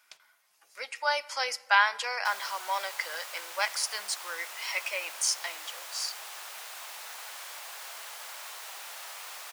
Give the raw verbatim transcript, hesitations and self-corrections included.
Ridgway plays banjo and harmonica in Wexton's group Hecate's Angels.